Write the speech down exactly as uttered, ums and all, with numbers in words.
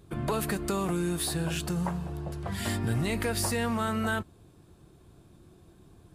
Любовь, которую все ждут, но не ко всем она